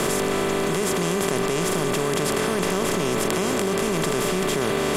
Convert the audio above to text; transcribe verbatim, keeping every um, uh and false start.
This means that based on Georgia's current health needs and looking into the future,